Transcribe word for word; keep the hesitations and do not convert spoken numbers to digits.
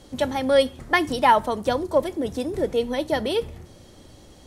hai nghìn không trăm hai mươi, Ban chỉ đạo phòng chống Covid mười chín Thừa Thiên Huế cho biết,